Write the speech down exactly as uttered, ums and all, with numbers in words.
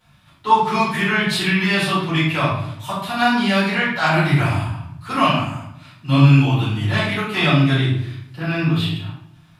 또 그 귀를 진리에서 돌이켜 허탄한 이야기를 따르리라. 그러나 너는 모든 일에 이렇게 연결이 되는 것이죠.